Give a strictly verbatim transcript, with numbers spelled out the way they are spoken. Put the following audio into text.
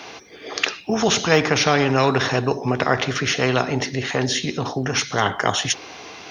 Hoeveel sprekers zou je nodig hebben om met artificiële intelligentie een goede spraakassistent te maken?